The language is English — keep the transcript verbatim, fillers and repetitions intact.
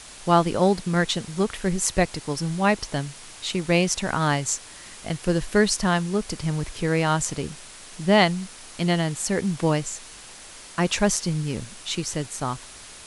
While the old merchant looked for his spectacles and wiped them, she raised her eyes, and for the first time looked at him with curiosity. Then, in an uncertain voice, "I trust in you," she said softly.